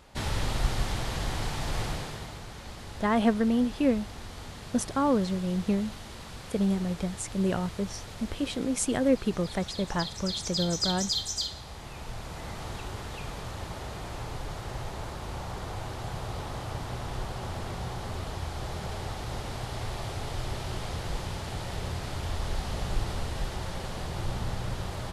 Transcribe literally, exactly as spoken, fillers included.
that I have remained here, must always remain here, sitting at my desk in the office and patiently see other people fetch their passports to go abroad.